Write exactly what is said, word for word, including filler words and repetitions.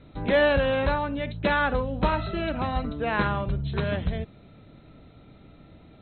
Get it on, you gotta wash it on down the drain.